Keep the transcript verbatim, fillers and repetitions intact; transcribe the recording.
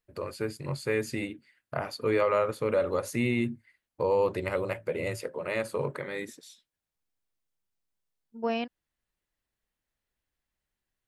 Entonces, no sé si has oído hablar sobre algo así o tienes alguna experiencia con eso o qué me dices. Bueno,